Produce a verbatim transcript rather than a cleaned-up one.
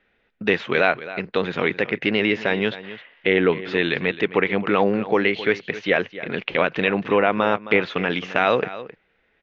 de su edad. Entonces, ahorita que tiene diez años, eh, lo- se le mete, por ejemplo, a un colegio especial en el que va a tener un programa personalizado